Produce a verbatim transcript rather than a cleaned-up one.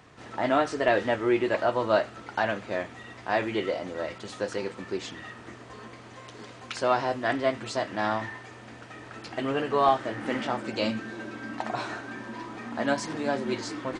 I know I said that I would never redo that level, but I don't care. I redid it anyway, just for the sake of completion. So I have ninety-nine percent now, and we're gonna go off and finish off the game. I know some of you guys will be disappointed